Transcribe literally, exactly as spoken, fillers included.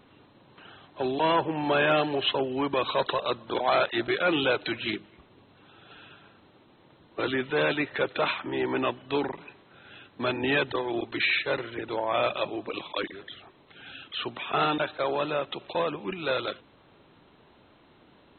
اللهم يا مصوب خطأ الدعاء بأن لا تجيب، ولذلك تحمي من الضر من يدعو بالشر دعاءه بالخير. سبحانك ولا تقال إلا لك.